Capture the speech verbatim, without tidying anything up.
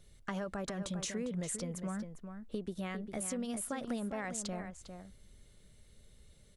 I hope I don't intrude, Miss Dinsmore, he began, assuming a slightly embarrassed air.